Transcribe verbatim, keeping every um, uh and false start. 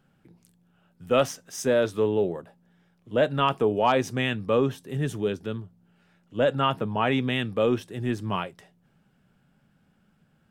Thus says the Lord, let not the wise man boast in his wisdom, let not the mighty man boast in his might.